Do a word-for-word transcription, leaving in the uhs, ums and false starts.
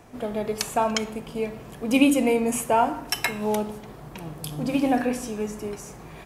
Отправляли в самые такие удивительные места. Вот. Удивительно красиво здесь.